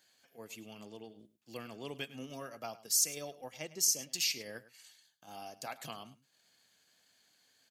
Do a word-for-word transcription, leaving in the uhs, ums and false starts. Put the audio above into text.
or if you want to little learn a little bit more about the sale, or head to send to share dot com.